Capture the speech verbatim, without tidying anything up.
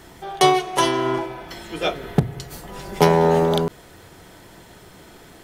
Scusate.